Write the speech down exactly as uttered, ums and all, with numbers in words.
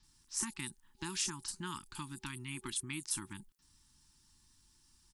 Second, thou shalt not covet thy neighbor's maidservant.